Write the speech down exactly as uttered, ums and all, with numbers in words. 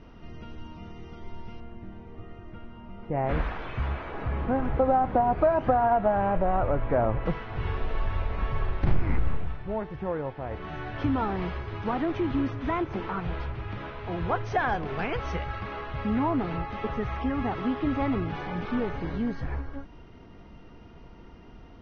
Okay. Let's go. More tutorial fights. Kimahri, why don't you use Lancet on it? Oh, what's a Lancet? Normally, it's a skill that weakens enemies and heals the user.